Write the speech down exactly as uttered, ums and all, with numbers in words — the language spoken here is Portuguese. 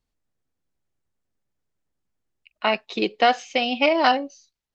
Aqui tá cem reais.